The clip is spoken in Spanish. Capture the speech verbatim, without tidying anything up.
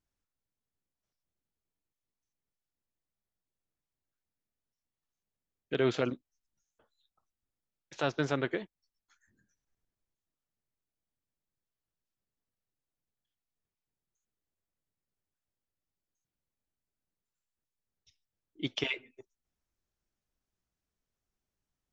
Pero usual, ¿estabas pensando qué? ¿Y qué?